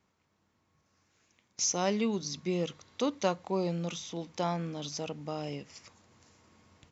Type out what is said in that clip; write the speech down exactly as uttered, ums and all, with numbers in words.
салют сбер кто такой нурсултан назарбаев